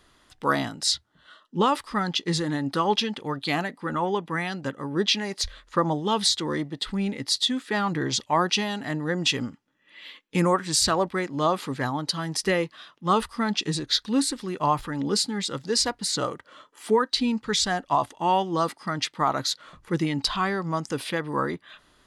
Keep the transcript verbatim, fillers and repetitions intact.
Brands. Love Crunch is an indulgent organic granola brand that originates from a love story between its two founders, Arjan and Rimjim. In order to celebrate love for Valentine's Day, Love Crunch is exclusively offering listeners of this episode fourteen percent off all Love Crunch products for the entire month of February